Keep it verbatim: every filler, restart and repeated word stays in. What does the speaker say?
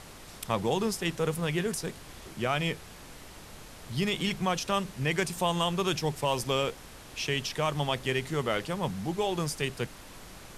Ha, Golden State tarafına gelirsek yani yine ilk maçtan negatif anlamda da çok fazla şey çıkarmamak gerekiyor belki ama bu Golden State